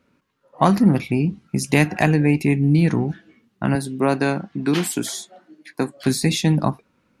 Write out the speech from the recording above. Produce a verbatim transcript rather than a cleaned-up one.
Ultimately, his death elevated Nero and his brother Drusus to the position of emperor.